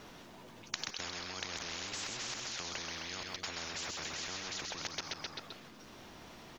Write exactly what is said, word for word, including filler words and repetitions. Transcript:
La memoria de Isis sobrevivió a la desaparición de su culto.